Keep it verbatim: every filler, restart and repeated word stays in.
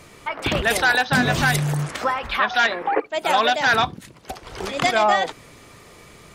Left side, left side, left side. Flag captured. Left side. Lock, left side, lock.